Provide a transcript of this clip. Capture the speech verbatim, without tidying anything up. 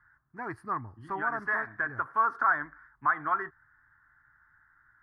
No, it's normal. So you what understand I'm that yeah. the first time my knowledge